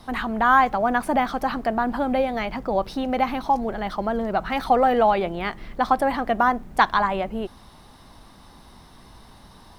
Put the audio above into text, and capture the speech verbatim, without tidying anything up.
มันทำได้แต่ว่านักแสดงเขาจะทำกันบ้านเพิ่มได้ยังไงถ้าเกิดว่าพี่ไม่ได้ให้ข้อมูลอะไรเขามาเลยแบบให้เขาลอยๆอย่างเงี้ยแล้วเขาจะไปทำกันบ้านจากอะไรอะพี่